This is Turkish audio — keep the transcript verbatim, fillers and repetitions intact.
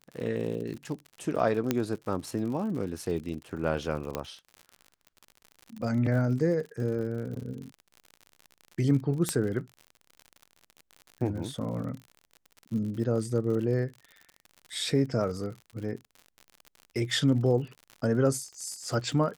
Ee, çok tür ayrımı gözetmem. Senin var mı öyle sevdiğin türler, janralar? Ben genelde e, bilim kurgu severim. Hı Yani hı. sonra biraz da böyle şey tarzı, böyle action'ı bol. Hani biraz saçma